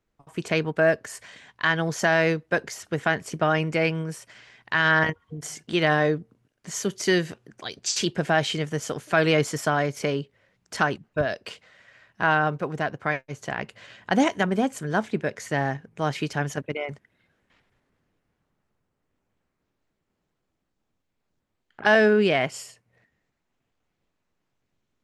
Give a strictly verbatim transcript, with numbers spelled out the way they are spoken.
coffee table books, and also books with fancy bindings, and you know, the sort of like cheaper version of the sort of Folio Society type book, um, but without the price tag. And they, I mean, they had some lovely books there the last few times I've been in. Oh yes.